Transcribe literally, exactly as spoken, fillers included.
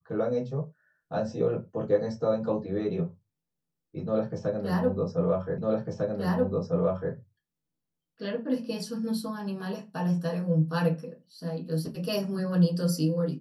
que lo han hecho han sido porque han estado en cautiverio y no las que están en el Claro, mundo salvaje, no las que están en el claro, mundo salvaje. claro, pero es que esos no son animales para estar en un parque. O sea, yo sé que es muy bonito SeaWorld